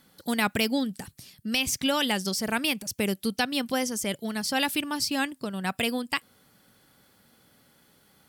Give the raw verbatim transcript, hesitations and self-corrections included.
una pregunta. Mezclo las dos herramientas, pero tú también puedes hacer una sola afirmación con una pregunta.